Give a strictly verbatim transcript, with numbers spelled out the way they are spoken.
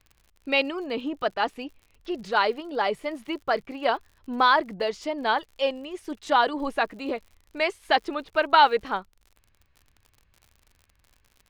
ਮੈਨੂੰ ਨਹੀਂ ਪਤਾ ਸੀ ਕੀ ਡਰਾਈਵਿੰਗ ਲਾਇਸੈਂਸ ਦੀ ਪ੍ਰਕਿਰਿਆ ਮਾਰਗਦਰਸ਼ਨ ਨਾਲ ਇੰਨੀ ਸੁਚਾਰੂ ਹੋ ਸਕਦੀ ਹੈ! ਮੈਂ ਸੱਚਮੁੱਚ ਪ੍ਰਭਾਵਿਤ ਹਾਂ!